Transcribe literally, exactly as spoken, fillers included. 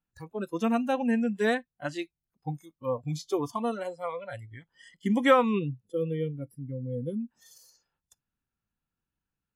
당권에 도전한다고는 했는데 아직 본격, 어, 공식적으로 선언을 한 상황은 아니고요. 김부겸 전 의원 같은 경우에는